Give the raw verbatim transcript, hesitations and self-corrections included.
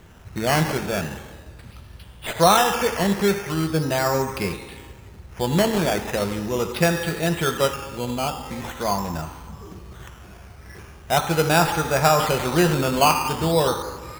The answer then, strive to enter through the narrow gate. For many, I tell you, will attempt to enter, but will not be strong enough. After the master of the house has arisen and locked the door,